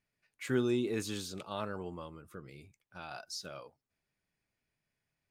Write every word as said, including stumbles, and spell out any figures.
truly is just an honorable moment for me. Uh, so